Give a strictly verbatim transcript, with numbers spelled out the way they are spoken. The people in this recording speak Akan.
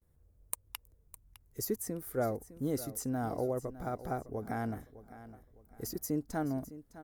Asutene Frau nye asutene a ɔware papaapa wɔ Ghana. Asutene Tano